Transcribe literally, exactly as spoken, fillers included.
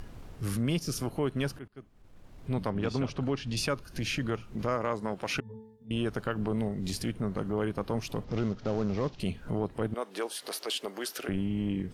В месяц выходит несколько, ну там, Десятка. я думаю, что больше десятка тысяч игр, да, разного пошиба. И это как бы, ну, действительно да, говорит о том, что рынок довольно жесткий. Вот, поэтому надо делать все достаточно быстро и